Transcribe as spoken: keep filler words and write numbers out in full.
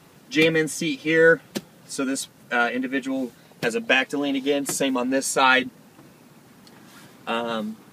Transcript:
jam-in seat here, so this uh, individual has a back to lean against. Same on this side. Um,